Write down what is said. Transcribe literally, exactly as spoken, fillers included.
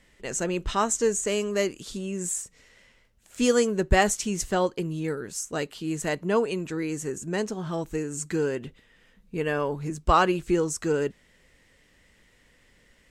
I mean, Pasta's saying that he's feeling the best he's felt in years. Like, he's had no injuries, his mental health is good, you know, his body feels good.